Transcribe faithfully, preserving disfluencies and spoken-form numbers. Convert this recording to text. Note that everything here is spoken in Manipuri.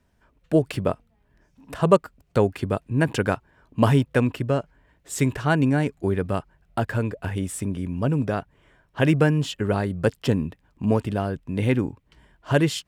ꯄꯣꯛꯈꯤꯕ, ꯊꯕꯛ ꯇꯧꯈꯤꯕ ꯅꯠꯇ꯭ꯔꯒ ꯃꯍꯩ ꯇꯝꯈꯤꯕ ꯁꯤꯡꯊꯥꯅꯤꯡꯉꯥꯏ ꯑꯣꯏꯔꯕ ꯑꯈꯪ ꯑꯍꯩꯁꯤꯡꯒꯤ ꯃꯅꯨꯡꯗ ꯍꯔꯤꯕꯟꯁ ꯔꯥꯏ ꯕच्ꯆꯟ, ꯃꯣꯇꯤꯂꯥꯜ ꯅꯦꯍꯔꯨ, ꯍꯔꯤꯁ